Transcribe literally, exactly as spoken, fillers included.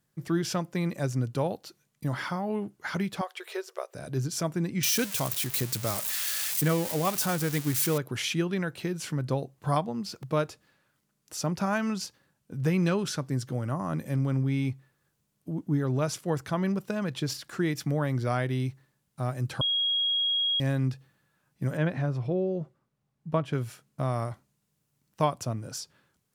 through something as an adult, you know, how, how do you talk to your kids about that? Is it something that you should talk to your kids about? You know, a lot of times I think we feel like we're shielding our kids from adult problems, but sometimes they know something's going on. And when we, we are less forthcoming with them, it just creates more anxiety, uh, in turn. And, you know, Emmett has a whole bunch of, uh, thoughts on this.